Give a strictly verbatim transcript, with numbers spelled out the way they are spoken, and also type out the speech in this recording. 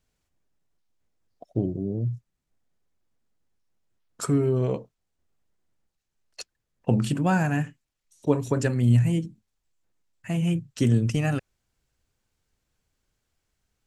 โหคือผมคิดว่านะควรควรจะมีให้ให้ให้กินที่นั่นเลย